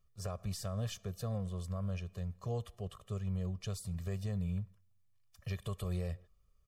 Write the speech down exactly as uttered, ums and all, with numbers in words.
zapísané v špeciálnom zozname, že ten kód, pod ktorým je účastník vedený, že kto to je.